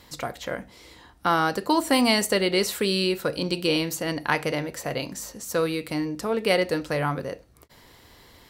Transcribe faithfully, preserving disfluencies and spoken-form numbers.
structure. Uh, the cool thing is that it is free for indie games and academic settings, so you can totally get it and play around with it.